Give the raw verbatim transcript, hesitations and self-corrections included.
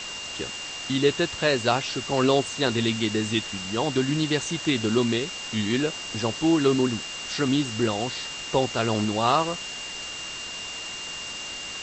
Il était très H quand l'ancien délégué des étudiants de l'université de Lomé, U L, Jean-Paul Omolou, chemise blanche, pantalon noir,